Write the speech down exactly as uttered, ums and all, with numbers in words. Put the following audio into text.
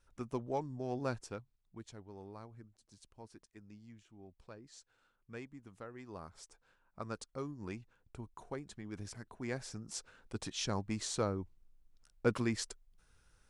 that the one more letter, which I will allow him to deposit in the usual place, may be the very last, and that only to acquaint me with his acquiescence that it shall be so. At least,